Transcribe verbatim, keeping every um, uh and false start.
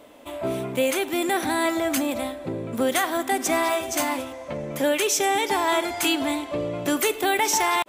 तेरे बिना हाल मेरा बुरा होता जाए जाए, थोड़ी शरारती मैं, तू भी थोड़ा शाय।